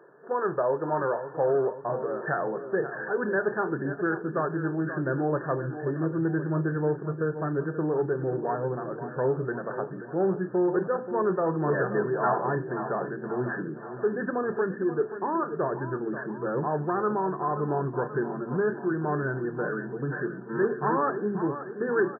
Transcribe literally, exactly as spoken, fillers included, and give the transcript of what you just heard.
Swan and Belgamon are a whole other kettle of fish. I would never count the Beastburst for Dark Digivolution. They're more like how Intamer than the Digimon Digivolve for the first time. They're just a little bit more wild and out of control because they never had these swarms before. But just Swan and Belgamon yeah, really are, I think, Dark Digivolutions. Some Digimon in Frontier that aren't Dark Digivolutions, though, are Ranamon, Arbamon, Groppimon, and Mercurymon and any of their evolutions. They are evil spirits